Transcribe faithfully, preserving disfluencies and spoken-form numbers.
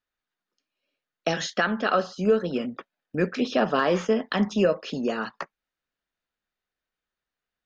Er stammte aus Syrien, möglicherweise Antiochia.